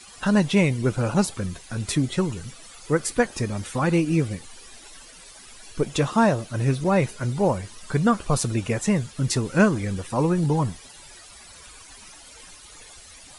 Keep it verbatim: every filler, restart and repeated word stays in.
Hannah Jane, with her husband and two children, were expected on Friday evening. But Jehiel and his wife and boy could not possibly get in until early in the following morning.